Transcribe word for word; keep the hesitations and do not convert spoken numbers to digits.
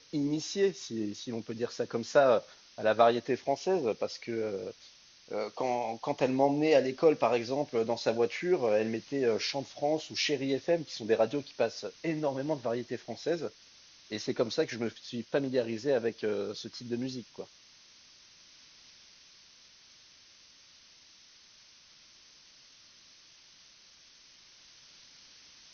initié, si, si l'on peut dire ça comme ça, à la variété française, parce que euh, quand, quand elle m'emmenait à l'école, par exemple, dans sa voiture, elle mettait euh, Chant de France ou Chérie F M, qui sont des radios qui passent énormément de variétés françaises. Et c'est comme ça que je me suis familiarisé avec euh, ce type de musique, quoi.